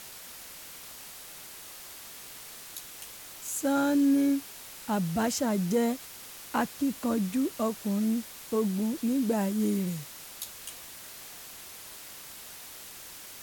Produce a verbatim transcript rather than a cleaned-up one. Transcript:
Sani Abacha jẹ́ akíkanjú ọkùnrin ogun nígbà ayé rẹ̀.